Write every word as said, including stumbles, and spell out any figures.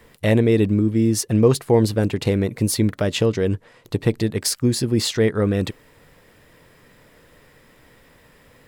Animated movies and most forms of entertainment consumed by children depicted exclusively straight romantic